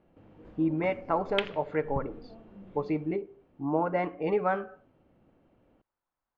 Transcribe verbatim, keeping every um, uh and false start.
He made thousands of recordings, possibly more than anyone